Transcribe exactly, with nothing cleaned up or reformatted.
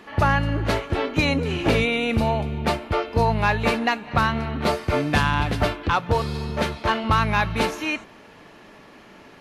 Pan ginhimo ko nga linagpang nag-abot ang mga bisit